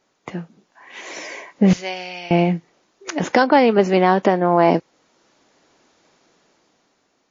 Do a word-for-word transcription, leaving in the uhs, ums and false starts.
טוב. אז, אז קודם כל אני מזמינה אותנו